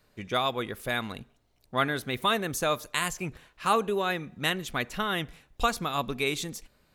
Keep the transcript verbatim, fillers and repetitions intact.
your job, or your family. Runners may find themselves asking, how do I manage my time plus my obligations